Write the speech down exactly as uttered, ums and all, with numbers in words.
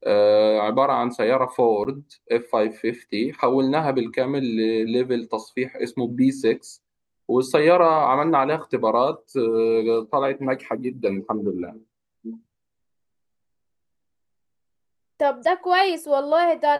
آه، عبارة عن سيارة فورد اف خمسمية وخمسين، حولناها بالكامل لليفل تصفيح اسمه بي ستة. والسيارة عملنا عليها اختبارات، آه، طلعت ناجحة جدا الحمد لله. طب ده كويس والله. ده